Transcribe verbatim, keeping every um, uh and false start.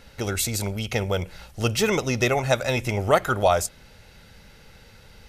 regular season weekend when legitimately they don't have anything record-wise.